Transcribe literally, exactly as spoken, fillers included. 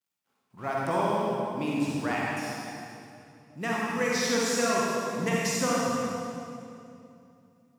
Ratón means rat. Now brace yourself. Next up.